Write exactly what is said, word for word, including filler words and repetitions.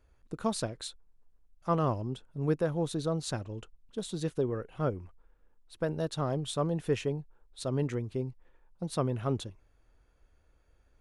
The Cossacks, unarmed and with their horses unsaddled, just as if they were at home, spent their time some in fishing, some in drinking, and some in hunting.